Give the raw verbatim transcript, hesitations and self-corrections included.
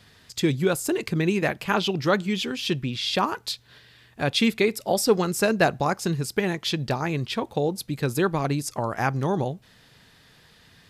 To a U S Senate committee that casual drug users should be shot. Uh, Chief Gates also once said that blacks and Hispanics should die in chokeholds because their bodies are abnormal.